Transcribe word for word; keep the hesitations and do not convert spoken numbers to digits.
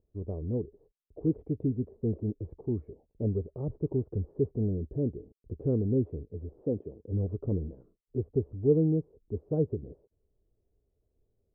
without notice. Quick strategic thinking is crucial, and with obstacles consistently impending, determination is essential in overcoming them. It's this willingness, decisiveness,